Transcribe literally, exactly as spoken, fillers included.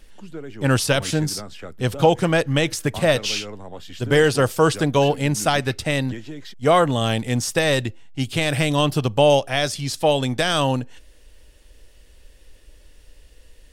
interceptions. If Cole Kmet makes the catch, the Bears are first and goal inside the ten-yard line. Instead, he can't hang on to the ball as he's falling down.